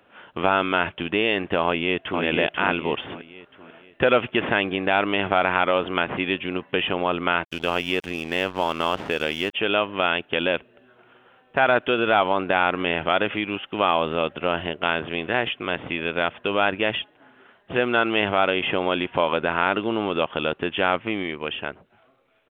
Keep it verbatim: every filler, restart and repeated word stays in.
و محدوده انتهایی تونل البرز. ترافیک سنگین در محور هراز مسیر جنوب به شمال محدوده های رینه، وانا، سرایه، چلاو و کلرت. تردد روان در محور فیروزکوه و آزادراه قزوین رشت مسیر رفت و برگشت. ضمناً محورهای شمالی فاقد هر گونه مداخلات جوی می باشند.